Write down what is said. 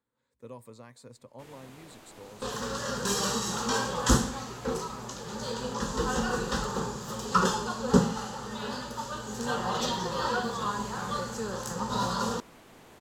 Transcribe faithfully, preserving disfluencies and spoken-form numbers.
that offers access to online music stores.